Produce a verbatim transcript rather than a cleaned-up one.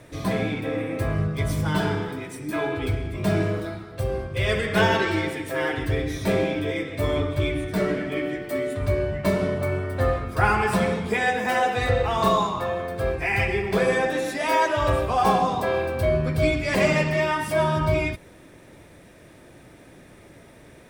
It's fine, it's no big deal. Everybody is a tiny bit shady. The world keeps turning if you please. Promise you can have it all, hanging where the shadows fall. But keep your head down, son, keep